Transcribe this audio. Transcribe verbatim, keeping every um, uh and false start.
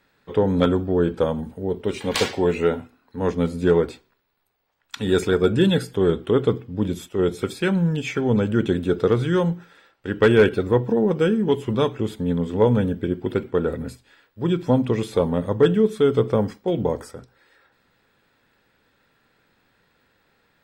Потом на любой там, вот точно такой же можно сделать. Если это денег стоит, то этот будет стоить совсем ничего. Найдете где-то разъем, припаяете два провода и вот сюда плюс-минус. Главное не перепутать полярность. Будет вам то же самое. Обойдется это там в полбакса.